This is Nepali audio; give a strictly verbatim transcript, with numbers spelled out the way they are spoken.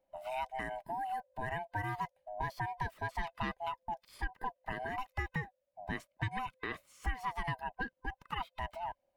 यो परम्परागत वसन्त फसल काट्ने उत्सवको प्रामाणिकता त वास्तवमै आश्चर्यजनक रूपमा उत्कृष्ट थियो।